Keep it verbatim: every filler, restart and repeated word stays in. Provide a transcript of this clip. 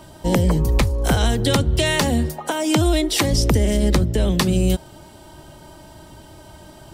I don't care. Are you interested? Don't tell me.